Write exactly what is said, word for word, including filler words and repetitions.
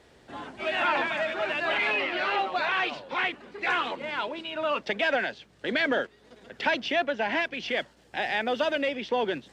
Guys, pipe down! Yeah, we need a little togetherness. Remember, a tight ship is a happy ship. And those other Navy slogans,